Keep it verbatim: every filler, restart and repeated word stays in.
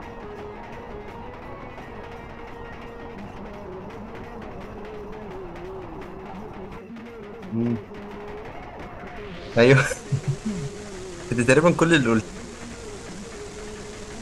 مم. ايوه. دي تقريبا كل اللي قلت.